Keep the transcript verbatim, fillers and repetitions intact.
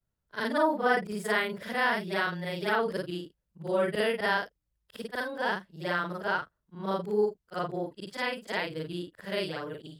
ꯑꯅꯧꯕ ꯗꯤꯖꯥꯏꯟ ꯈꯔ ꯌꯥꯝꯅ ꯌꯥꯎꯗꯕꯤ ꯕꯣꯔꯗꯔꯗ ꯈꯤꯇꯪꯒ ꯌꯥꯝꯃꯒ ꯃꯕꯨꯛ ꯀꯕꯣꯛ ꯏꯆꯥꯏ ꯆꯥꯏꯗꯕꯤ ꯈꯔ ꯌꯥꯎꯔꯛꯏ꯫